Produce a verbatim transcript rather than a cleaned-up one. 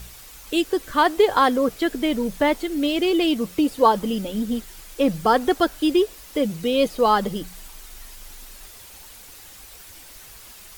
इक खाद्य आलोचक दे रूपै च मेरे लेई रुट्टी सोआदली नेईं ही। एह् बद्ध पक्की दी ते बेसोआद ही।